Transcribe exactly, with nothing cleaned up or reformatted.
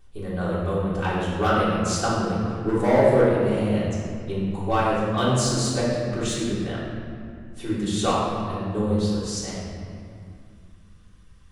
In another moment I was running and stumbling, revolver in hand, in quiet, unsuspected pursuit of them, through the soft and noiseless sand.